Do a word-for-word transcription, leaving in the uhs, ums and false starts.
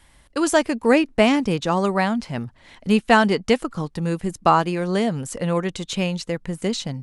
It was like a great bandage all around him, and he found it difficult to move his body or limbs in order to change their position.